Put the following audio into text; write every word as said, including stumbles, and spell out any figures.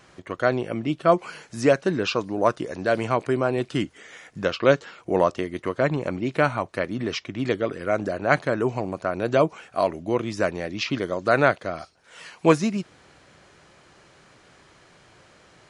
یەکگرتوەکانی ئەمریکا و زیاتر لە شەش وڵاتی ئەندامی هاوپەیمانێتی دەشڵێت وڵاتە یەکگرتوەکانی ئەمریکا هاوکاری لەشکری لەگەڵ ئێراندا ناکە لەو هەڵمەتانەدا و ئاڵوگۆڕی زانیاریشی لەگەڵدا ناکە. وەزیری